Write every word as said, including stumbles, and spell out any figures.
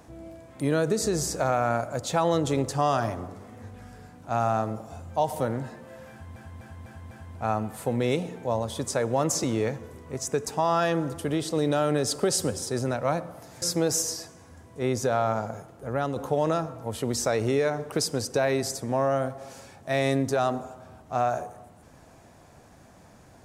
You know, this is uh, a challenging time, um, often um, for me, well, I should say once a year. It's the time traditionally known as Christmas, isn't that right? Christmas is uh, around the corner, or should we say here, Christmas Day is tomorrow, and um, uh,